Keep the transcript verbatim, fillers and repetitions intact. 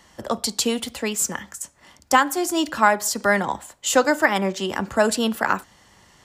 with up to two to three snacks. Dancers need carbs to burn off, sugar for energy and protein for after.